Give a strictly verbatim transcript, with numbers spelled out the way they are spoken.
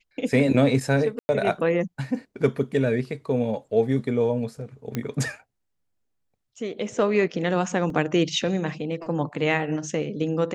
Sí, no, y sabes, Yo pensé que ahora, podía. después que la dije es como obvio que lo vamos a usar, obvio. Sí, es obvio que no lo vas a compartir. Yo me imaginé como crear, no sé, lingotes